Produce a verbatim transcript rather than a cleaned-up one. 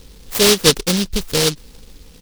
Favorite any preferred